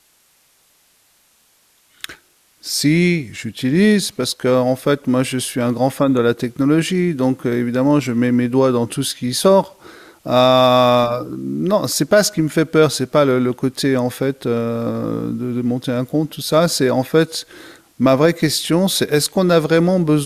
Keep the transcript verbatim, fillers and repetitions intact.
Si, j'utilise parce que en fait, moi, je suis un grand fan de la technologie, donc euh, évidemment, je mets mes doigts dans tout ce qui sort. Euh, non, c'est pas ce qui me fait peur, c'est pas le, le côté en fait euh, de, de monter un compte, tout ça. C'est en fait ma vraie question, c'est est-ce qu'on a vraiment besoin